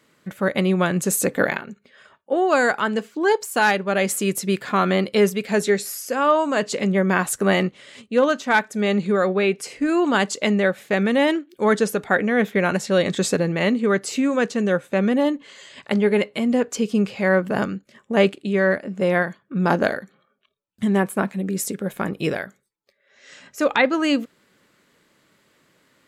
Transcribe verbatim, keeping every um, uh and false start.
for anyone to stick around. Or on the flip side, what I see to be common is because you're so much in your masculine, you'll attract men who are way too much in their feminine, or just a partner if you're not necessarily interested in men who are too much in their feminine, and you're going to end up taking care of them like you're their mother. And that's not going to be super fun either. So I believe